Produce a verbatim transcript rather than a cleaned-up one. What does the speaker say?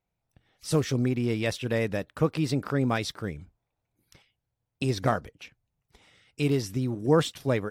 social media yesterday that cookies and cream ice cream is garbage. It is the worst flavor.